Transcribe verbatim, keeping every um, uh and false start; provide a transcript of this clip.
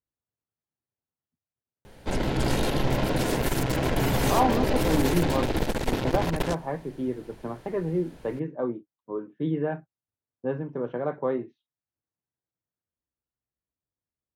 اه نسخ طيبين برضه. فتحنا كده في حاجات كتير بس محتاجة تجهيز تجهيز قوي، والفيزا لازم تبقى شغالة كويس.